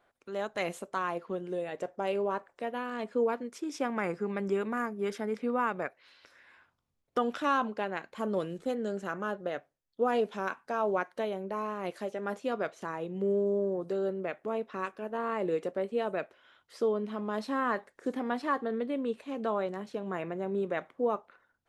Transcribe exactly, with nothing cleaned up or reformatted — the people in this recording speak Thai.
แล้วแต่สไตล์คนเลยอาจจะไปวัดก็ได้คือวัดที่เชียงใหม่คือมันเยอะมากเยอะชนิดที่ว่าแบบตรงข้ามกันอะถนนเส้นหนึ่งสามารถแบบไหว้พระเก้าวัดก็ยังได้ใครจะมาเที่ยวแบบสายมูเดินแบบไหว้พระก็ได้หรือจะไปเที่ยวแบบโซนธรรมชาติคือธรรมชาติมันไม่ได้มีแค่ดอยนะเชียงใหม่มันยังมีแบบพวก